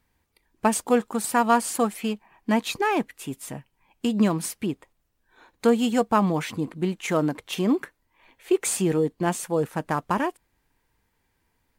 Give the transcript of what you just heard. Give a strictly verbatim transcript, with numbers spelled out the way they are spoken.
Поскольку сова Софи ночная птица и днем спит, то ее помощник бельчонок Чинг фиксирует на свой фотоаппарат